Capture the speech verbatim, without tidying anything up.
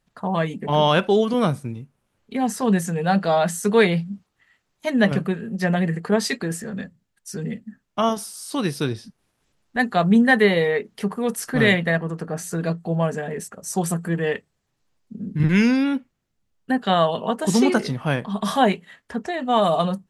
可愛い曲。ああ、やっぱ王道なんですね。いや、そうですね。なんか、すごい変なはい。曲じゃなくてクラシックですよね。普通に。ああ、そうです、そうです。なんかみんなで曲を作はい。れみたいなこととかする学校もあるじゃないですか。創作で。うんうーん。なんか子供たちに、私、はい。あはい。例えば、あの、